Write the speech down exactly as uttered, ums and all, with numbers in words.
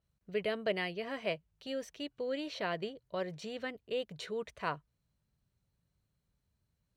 विडंबना यह है कि उसकी पूरी शादी और जीवन एक झूठ था।